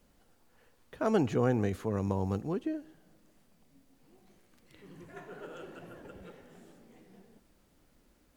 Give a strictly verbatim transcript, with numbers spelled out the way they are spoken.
Come and join me for a moment, would you?